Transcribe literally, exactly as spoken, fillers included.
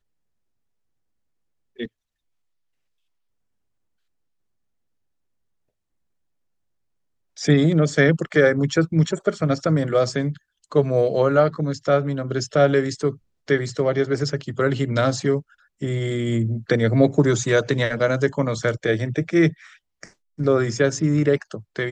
Sí. Sí, no sé, porque hay muchas, muchas personas también lo hacen como, hola, ¿cómo estás? Mi nombre es tal, he visto, te he visto varias veces aquí por el gimnasio y tenía como curiosidad, tenía ganas de conocerte. Hay gente que lo dice así directo, te